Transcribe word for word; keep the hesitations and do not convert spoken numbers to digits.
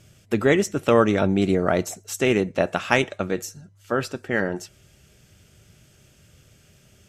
The greatest authority on media rights stated that the height of its first appearance